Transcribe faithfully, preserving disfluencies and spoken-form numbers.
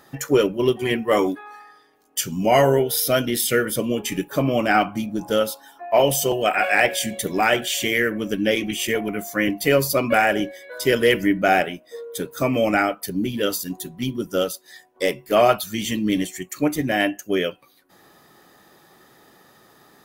twelve Willow Glen Road. Tomorrow, Sunday service, I want you to come on out, be with us. Also, I ask you to like, share with a neighbor, share with a friend, tell somebody, tell everybody to come on out to meet us and to be with us at God's Vision Ministry, twenty-nine twelve